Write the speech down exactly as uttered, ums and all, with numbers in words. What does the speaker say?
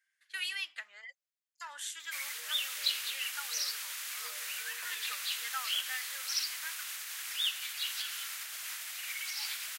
就因为感觉教师这个东西它没有职业道德考核，他们有职业道德，但是这个东西没法考。